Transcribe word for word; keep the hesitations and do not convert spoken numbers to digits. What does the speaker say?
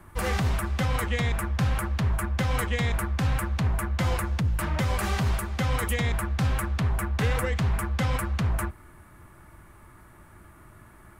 Go again. Go again. Go, go, go again. Here we go.